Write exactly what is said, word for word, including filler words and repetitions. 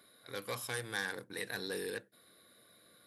แล้วก็ค่อยมาแบบ Red Alert